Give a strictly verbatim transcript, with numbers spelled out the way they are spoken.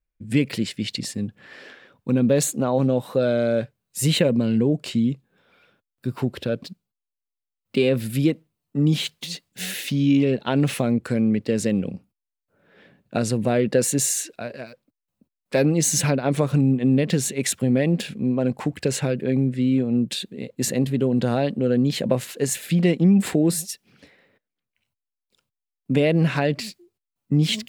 wirklich wichtig sind. Und am besten auch noch äh, sicher mal Loki geguckt hat, der wird nicht viel anfangen können mit der Sendung. Also, weil das ist, äh, dann ist es halt einfach ein, ein nettes Experiment. Man guckt das halt irgendwie und ist entweder unterhalten oder nicht. Aber es viele Infos werden halt nicht